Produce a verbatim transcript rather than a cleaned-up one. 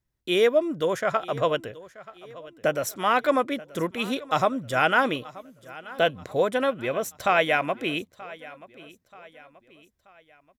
एवं दोषः अभवत् तदस्माकमपि त्रुटिः अहं जानामि तद् भोजनव्यवस्थायामपि